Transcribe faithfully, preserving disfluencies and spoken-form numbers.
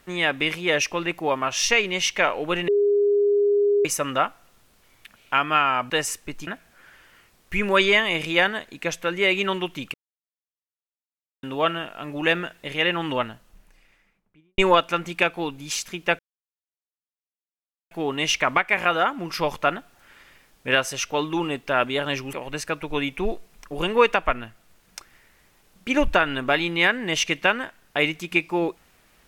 berria eskoldeko ama sei neska oberen izan da, ama dez petin, puis moyen herrian ikastaldia egin ondotik. Onduan, Angulem herriaren onduan. Pirineo Atlantikako distritako neska bakarra da, multso hortan, beraz eskualdun eta biharnez guzti ordezkatuko ditu, urrengo etapan. Pilotan balinean, nesketan, airetikeko